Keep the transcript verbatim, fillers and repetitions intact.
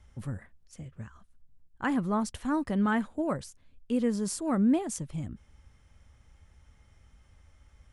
"Over," said Ralph. "I have lost Falcon, my horse. It is a sore mess of him."